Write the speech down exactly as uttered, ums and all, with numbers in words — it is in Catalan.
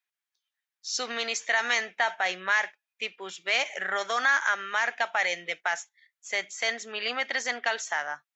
Subministrament tapa i marc tipus B rodona amb marc aparent de pas set-cents mil·límetres en calçada.